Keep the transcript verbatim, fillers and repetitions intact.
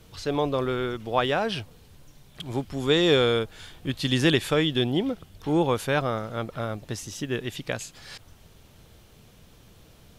Forcément dans le broyage, vous pouvez euh, utiliser les feuilles de Nîmes pour faire un, un, un pesticide efficace.